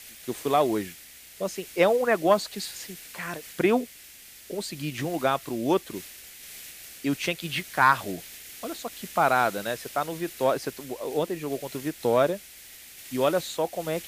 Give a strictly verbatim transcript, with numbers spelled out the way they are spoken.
que eu fui lá hoje. Então, assim, é um negócio que, assim, cara, pra eu conseguir ir de um lugar pro outro, eu tinha que ir de carro. Olha só que parada, né? Você tá no Vitória, você, ontem ele jogou contra o Vitória, e olha só como é que